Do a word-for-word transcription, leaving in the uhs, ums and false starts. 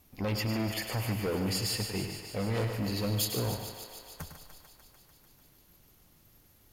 Later moved to Coffeyville, Mississippi, and reopened his own store.